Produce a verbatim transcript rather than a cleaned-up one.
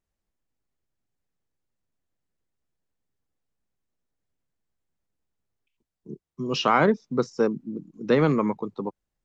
مش عارف، بس دايما لما كنت بفكر